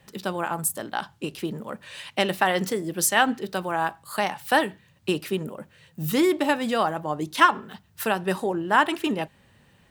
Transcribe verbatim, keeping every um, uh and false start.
utav våra anställda är kvinnor. Eller färre än tio procent utav våra chefer är kvinnor. Vi behöver göra vad vi kan för att behålla den kvinnliga.